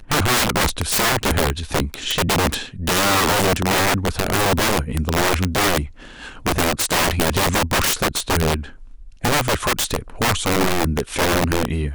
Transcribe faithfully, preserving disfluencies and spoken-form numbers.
How hard it must have sunk to her to think she didn't dare over to ride with her Arabella in the light of day, without starting at every bush that stirred, at every footstep, horse or man, that fell on her ear.